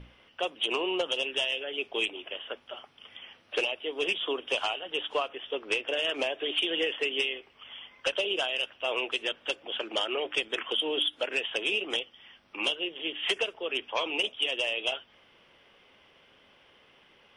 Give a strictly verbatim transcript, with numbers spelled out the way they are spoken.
कब जुनून में बदल जाएगा ये कोई नहीं कह सकता। चुनाचे वही सूरत हाल है जिसको आप इस वक्त देख रहे हैं। मैं तो इसी वजह से ये कतई राय रखता हूं कि जब तक मुसलमानों के बिलखुसूस बर्रे सगीर में मज़हबी फिक्र को रिफॉर्म नहीं किया जाएगा,